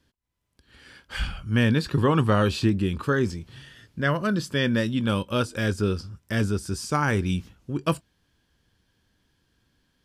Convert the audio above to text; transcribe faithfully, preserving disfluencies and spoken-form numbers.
Man, this coronavirus shit getting crazy. Now, I understand that, you know, us as a as a society, we, of